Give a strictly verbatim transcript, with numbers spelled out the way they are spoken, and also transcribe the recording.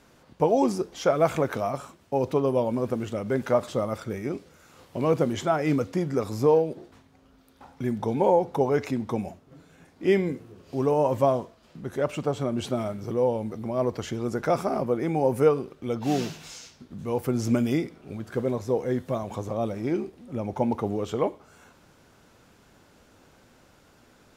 פרוז שהלך לכרך, או אותו דבר אומרת המשנה, בן כרך שהלך לעיר, אומרת המשנה, אם עתיד לחזור למקומו, קורא כמקומו. אם הוא לא עבר, בקריאה פשוטה של המשנה, זה לא, הגמרא לא תשאיר את זה ככה, אבל אם הוא עובר לגור באופן זמני, הוא מתכוון לחזור אי פעם חזרה לעיר, למקום הקבוע שלו,